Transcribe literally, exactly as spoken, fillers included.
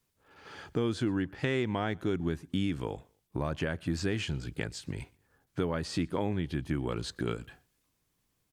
Those who repay my good with evil lodge accusations against me, though I seek only to do what is good.